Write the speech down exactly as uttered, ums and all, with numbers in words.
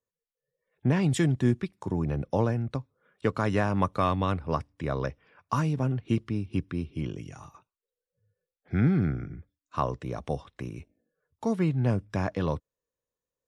Näin syntyy pikkuruinen olento, joka jää makaamaan lattialle aivan hipi hipi hiljaa. Hmm, haltija pohtii. Kovin näyttää elot.